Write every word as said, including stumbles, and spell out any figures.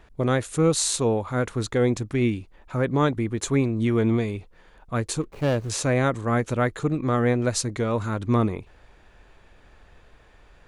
When I first saw how it was going to be, how it might be between you and me, I took care to say outright that I couldn't marry unless a girl had money.